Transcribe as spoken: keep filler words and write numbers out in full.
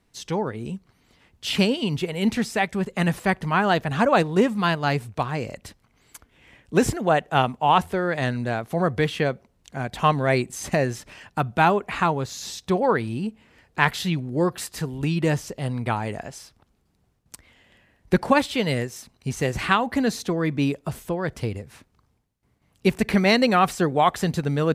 story change and intersect with and affect my life? And how do I live my life by it? Listen to what um, author and uh, former bishop uh, Tom Wright says about how a story actually works to lead us and guide us. The question is, he says, how can a story be authoritative? If the commanding officer walks into the military